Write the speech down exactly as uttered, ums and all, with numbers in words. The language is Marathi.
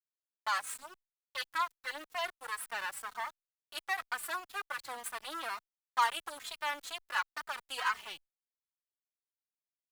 बासू एका फिल्मफेअर पुरस्कारासह इतर असंख्य प्रशंसनीय पारितोषिकांची प्राप्तकर्ती आहे.